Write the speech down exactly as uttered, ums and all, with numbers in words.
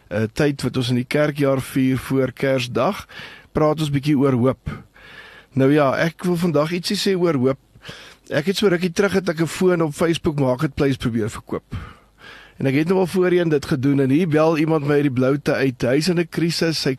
uh, tyd wat ons in die kerkjaar vier voor Kersdag, praat ons bietjie oor hoop. Nou ja, ek wil vandag ietsie sê oor hoop. Ek het so rukkie terug het ek 'n foon op Facebook Marketplace probeer verkoop. En ek het nou al voorheen dit gedoen, en hier bel iemand my uit die bloute uit, hy is in 'n krisis, sy